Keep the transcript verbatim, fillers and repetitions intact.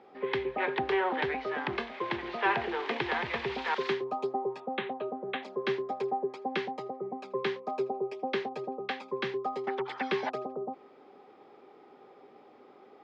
You have to build every sound. And to start to build these sounds, you have to stop.